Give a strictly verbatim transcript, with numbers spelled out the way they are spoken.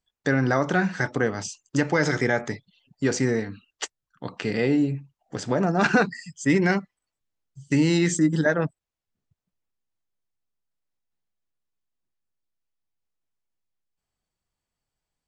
pero en la otra apruebas, ya puedes retirarte. Y yo así de, ok, pues bueno, ¿no? Sí, ¿no? Sí, sí, claro.